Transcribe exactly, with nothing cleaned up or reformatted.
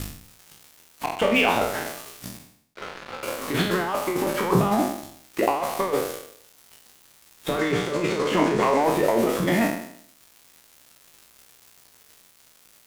सभी आहत हैं। इसलिए मैं आपके ऊपर छोड़ता हूं कि आप सारी सभी सदस्यों की भावनाओं से अवगत हुए हैं।